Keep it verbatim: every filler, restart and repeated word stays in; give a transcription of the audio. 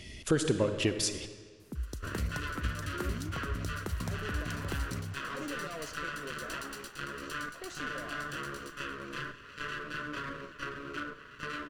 First about Gypsy.